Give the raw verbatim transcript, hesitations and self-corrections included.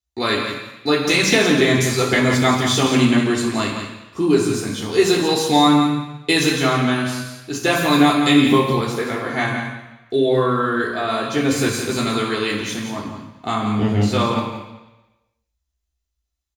Like, like Dance Gavin Dance is a band that's gone through so many members, and like, who is essential? Is it Will Swan? Is it John Mass? It's definitely not any vocalist they've ever had. Or uh, Genesis is another really interesting one. Um, mm-hmm. So